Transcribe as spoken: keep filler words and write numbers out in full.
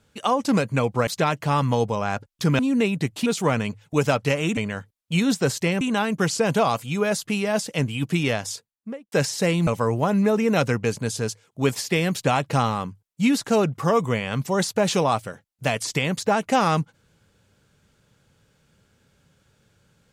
The ultimate no price dot com mobile app to make you need to keep us running with up to eight trainer. Use the Stampy nine percent off U S P S and U P S. Make the same over one million other businesses with Stamps dot com. Use code PROGRAM for a special offer. That's Stamps dot com.